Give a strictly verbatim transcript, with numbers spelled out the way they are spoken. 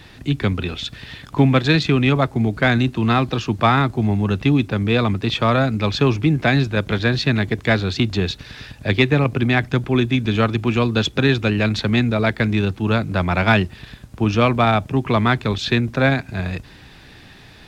i Cambrils. Convergència i Unió va convocar a nit un altre sopar commemoratiu i també a la mateixa hora dels seus vint anys de presència, en aquest cas a Sitges. Aquest era el primer acte polític de Jordi Pujol després del llançament de la candidatura de Maragall. Pujol va proclamar que el centre... Eh,